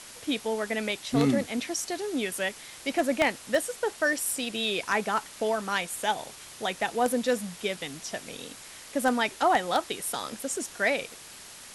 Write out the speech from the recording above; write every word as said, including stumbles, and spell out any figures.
people were going to make children mm. interested in music, because again, this is the first C D I got for myself. Like, that wasn't just given to me, because I'm like, oh, I love these songs, this is great.